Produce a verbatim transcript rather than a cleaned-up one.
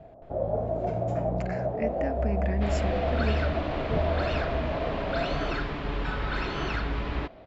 Это поиграем веселый.